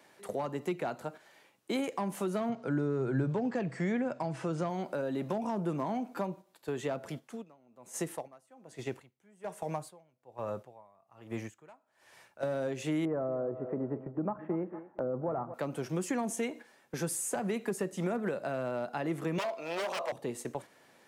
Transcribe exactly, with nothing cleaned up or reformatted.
trois D T quatre. Et en faisant le, le bon calcul, en faisant euh, les bons rendements, quand j'ai appris tout dans, dans ces formations, parce que j'ai pris plusieurs formations pour, euh, pour arriver jusque-là, euh, j'ai euh, fait des études de marché, euh, voilà. Quand je me suis lancé, je savais que cet immeuble euh, allait vraiment me rapporter. C'est pour